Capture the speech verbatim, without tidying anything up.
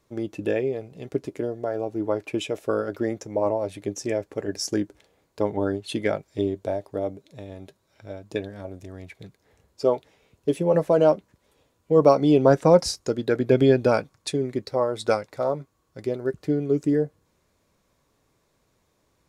me today, and in particular my lovely wife Trisha for agreeing to model. As you can see, I've put her to sleep. Don't worry, she got a back rub and uh, dinner out of the arrangement. So if you want to find out more about me and my thoughts, w w w dot tune guitars dot com. Again, Rick Toon, luthier.